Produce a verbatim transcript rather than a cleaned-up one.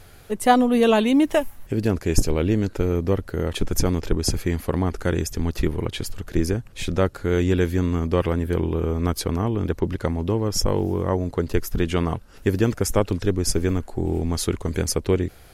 Cetățeanul e la limită? Evident că este la limită, doar că cetățeanul trebuie să fie informat care este motivul acestor crize și dacă ele vin doar la nivel național în Republica Moldova sau au un context regional. Evident că statul trebuie să vină cu măsuri compensatorii.